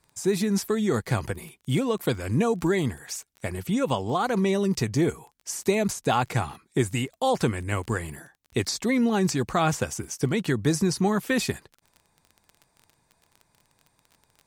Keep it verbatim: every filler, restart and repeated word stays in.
Decisions for your company. You look for the no-brainers. And if you have a lot of mailing to do, Stamps dot com is the ultimate no-brainer. It streamlines your processes to make your business more efficient.